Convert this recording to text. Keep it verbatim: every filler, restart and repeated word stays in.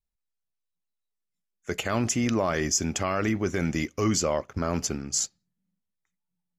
The county lies entirely within the Ozark Mountains.